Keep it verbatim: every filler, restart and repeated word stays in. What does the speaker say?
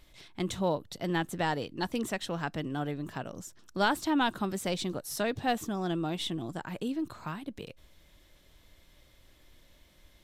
and talked, and that's about it. Nothing sexual happened, not even cuddles. Last time our conversation got so personal and emotional that I even cried a bit.